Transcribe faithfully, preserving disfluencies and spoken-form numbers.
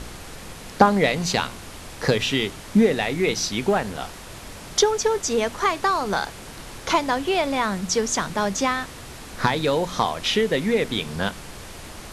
当然想，可是越来越习惯了。中秋节快到了，看到月亮就想到家，还有好吃的月饼呢。